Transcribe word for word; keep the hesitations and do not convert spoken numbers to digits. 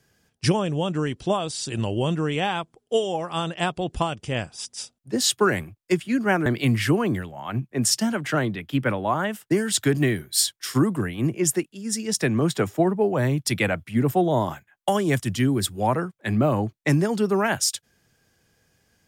Join Wondery Plus in the Wondery app or on Apple Podcasts. This spring, if you'd rather enjoying your lawn instead of trying to keep it alive, there's good news. TruGreen is the easiest and most affordable way to get a beautiful lawn. All you have to do is water and mow, and they'll do the rest.